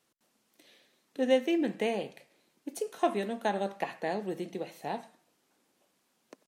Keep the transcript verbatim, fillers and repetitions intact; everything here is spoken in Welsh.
Doedd e ddim yn deg. Wyt ti'n cofio nhw'n gorfod gadael flwyddyn diwethaf?